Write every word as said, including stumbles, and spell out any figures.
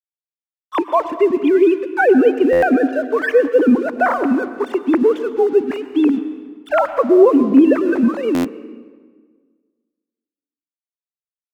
Positivity ay may kinalaman sa pagkasta ng mga tao na positibo sa COVID nineteen. Taas pa po ang bilang ng